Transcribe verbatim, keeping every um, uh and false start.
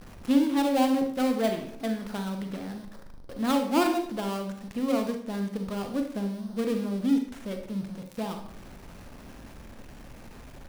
King had a long list already, and the trial began. But not one of the dogs the two eldest sons had brought with them would in the least fit into the cell.